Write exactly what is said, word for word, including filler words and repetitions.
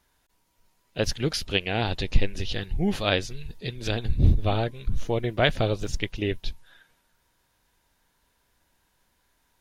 Als Glücksbringer hatte Ken sich ein Hufeisen in seinem Wagen vor den Beifahrersitz geklebt.